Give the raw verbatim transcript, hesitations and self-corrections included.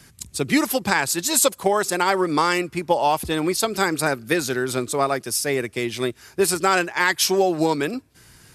It's a beautiful passage. This, of course, and I remind people often, and we sometimes have visitors, and so I like to say it occasionally, this is not an actual woman.